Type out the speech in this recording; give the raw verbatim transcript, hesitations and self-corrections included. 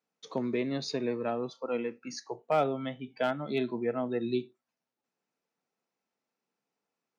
Los convenios celebrados por el episcopado mexicano y el gobierno del Lic.